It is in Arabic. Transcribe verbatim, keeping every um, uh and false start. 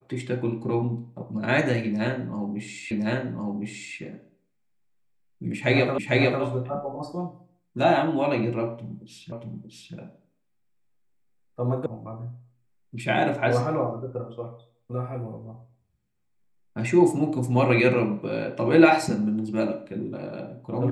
مكنتش تاكل كرومب؟ طب ما عادي يا جدعان، ما هو مش جدعان ما هو مش مش يعني حاجة انت مش يعني انت مش حاجة. بتحبهم اصلا؟ لا يا عم، ولا جربتهم بس بس طب ما تجربهم بعدين. مش عارف، هو حاسس. حلو على فكره، مش وحش، لا حلو والله. هشوف، ممكن في مرة أجرب. طب إيه الأحسن بالنسبة لك، الكرومب